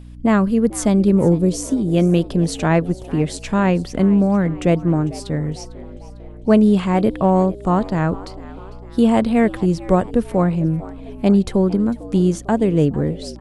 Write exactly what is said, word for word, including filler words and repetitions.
Now he would send him overseas and make him strive with fierce tribes and more dread monsters. When he had it all thought out, he had Heracles brought before him, and he told him of these other labors.